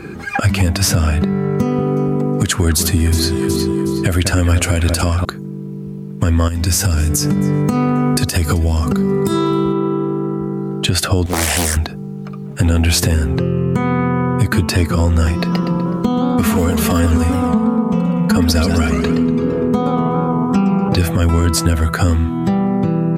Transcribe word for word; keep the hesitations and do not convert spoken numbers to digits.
I can't decide which words to use. Every time I try to talk, my mind decides to take a walk. Just hold my hand and understand it could take all night before it finally comes out right. And if my words never come,